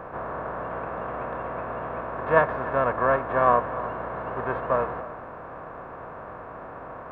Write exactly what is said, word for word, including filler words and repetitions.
Jackson's done a great job with this boat.